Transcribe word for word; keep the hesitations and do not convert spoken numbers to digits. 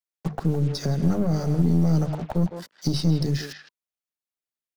kuyobya n'abantu b'Imana kuko yihinduje